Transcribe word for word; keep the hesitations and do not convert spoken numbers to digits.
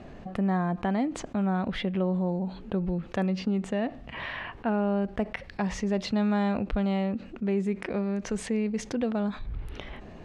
na tanec, ona už je dlouhou dobu tanečnice, uh, tak asi začneme úplně basic, uh, co jsi vystudovala.